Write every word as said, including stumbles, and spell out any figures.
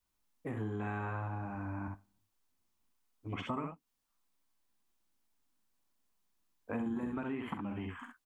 ال- المشتري. ال- المريخ المريخ.